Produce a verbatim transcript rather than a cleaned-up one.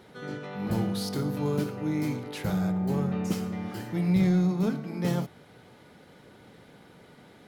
Most of what we tried once, we knew would never